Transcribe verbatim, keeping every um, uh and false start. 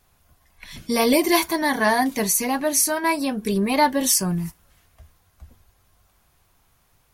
La letra está narrada en tercera persona y en primera persona.